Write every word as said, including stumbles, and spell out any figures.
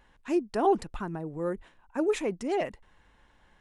I don't, upon my word. I wish I did."